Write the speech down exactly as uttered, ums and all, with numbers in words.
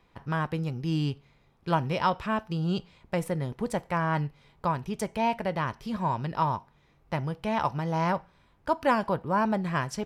มาเป็นอย่างดีหล่อนได้เอาภาพนี้ไปเสนอผู้จัดการก่อนที่จะแก้กระดาษที่ห่อมันออกแต่เมื่อแก้ออกมาแล้วก็ปรากฏว่ามันหาใช่